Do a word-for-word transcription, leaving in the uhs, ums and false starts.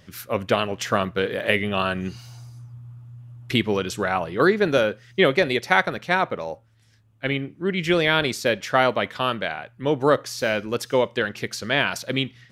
of Donald Trump egging on people at his rally, or even the, you know, again, the attack on the Capitol. I mean, Rudy Giuliani said trial by combat. Mo Brooks said, let's go up there and kick some ass. I mean,